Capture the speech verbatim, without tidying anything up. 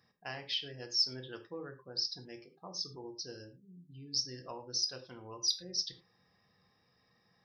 I actually had submitted a pull request to make it possible to use the, all this stuff in a world space to